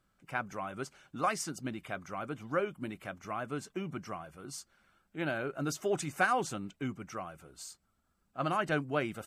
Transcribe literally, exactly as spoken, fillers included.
cab drivers, licensed minicab drivers, rogue minicab drivers, Uber drivers, you know, and there's forty thousand Uber drivers. I mean, I don't wave a